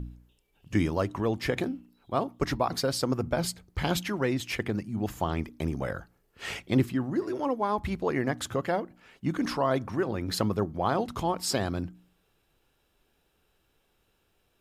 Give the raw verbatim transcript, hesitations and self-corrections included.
Do you like grilled chicken? Well, ButcherBox has some of the best pasture-raised chicken that you will find anywhere. And if you really want to wow people at your next cookout, you can try grilling some of their wild-caught salmon